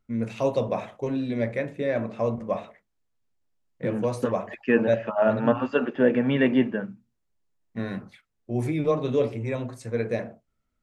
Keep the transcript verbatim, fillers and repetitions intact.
متحوطة ببحر، كل مكان فيها متحوط ببحر، هي في وسط بالظبط بحر. كده، ف- تمام. فالمناظر بتبقى جميلة جدا. مم. وفي برضه دول كتيرة ممكن تسافرها تاني.